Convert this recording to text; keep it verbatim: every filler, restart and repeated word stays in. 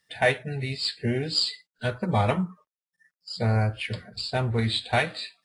tighten these screws at the bottom so that your assembly is tight.